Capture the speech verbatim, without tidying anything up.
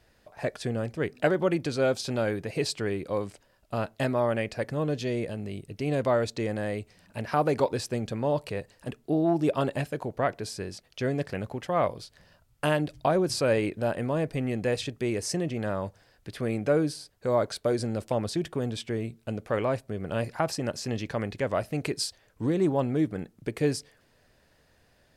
H E C two ninety-three. Everybody deserves to know the history of uh, mRNA technology and the adenovirus D N A and how they got this thing to market and all the unethical practices during the clinical trials. And I would say that, in my opinion, there should be a synergy now between those who are exposing the pharmaceutical industry and the pro-life movement. I have seen that synergy coming together. I think it's really one movement because